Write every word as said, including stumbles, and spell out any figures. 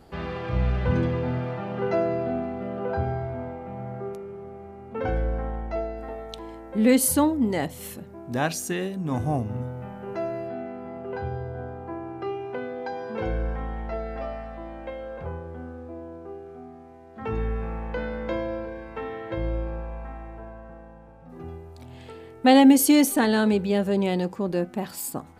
Leçon neuf. درس نهم. Madame, Messieurs, salam et bienvenue à nos cours de persan.